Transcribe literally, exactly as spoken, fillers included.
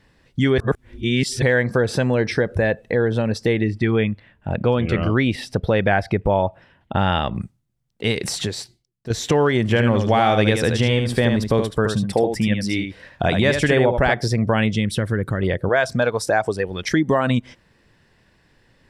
U S East preparing for a similar trip that Arizona State is doing, uh, going yeah. to Greece to play basketball. Um, it's just the story in general is wild. I guess a James family spokesperson told T M Z uh, yesterday while practicing, Bronny James suffered a cardiac arrest. Medical staff was able to treat Bronny.